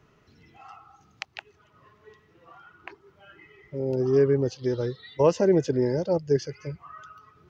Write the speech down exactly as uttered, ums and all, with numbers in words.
ये भी मछली है भाई, बहुत सारी मछलियाँ हैं यार, आप देख सकते हैं।